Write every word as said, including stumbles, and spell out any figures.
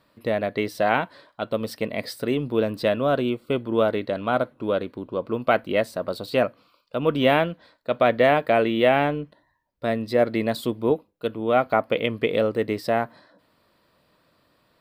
Dana desa atau miskin ekstrim bulan Januari, Februari, dan Maret dua ribu dua puluh empat ya sahabat sosial. Kemudian kepada kalian Banjar Dinas Subuk, kedua K P M B L T Desa